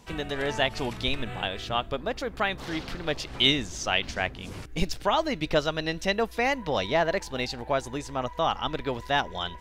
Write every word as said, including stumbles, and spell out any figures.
than there is actual game in Bioshock, but Metroid Prime three pretty much is sidetracking. It's probably because I'm a Nintendo fanboy. Yeah, that explanation requires the least amount of thought. I'm gonna go with that one.